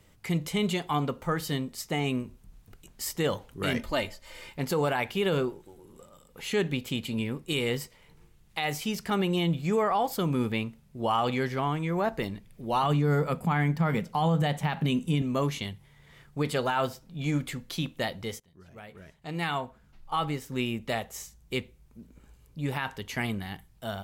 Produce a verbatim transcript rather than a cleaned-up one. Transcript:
contingent on the person staying still right. in place. And so what Aikido should be teaching you is, as he's coming in, you are also moving while you're drawing your weapon, while you're acquiring targets. All of that's happening in motion, which allows you to keep that distance, right? right? right. And now, obviously, that's it. You have to train that. Uh,